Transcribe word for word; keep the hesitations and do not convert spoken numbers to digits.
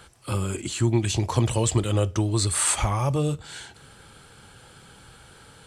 äh, ich Jugendlichen, kommt raus mit einer Dose Farbe.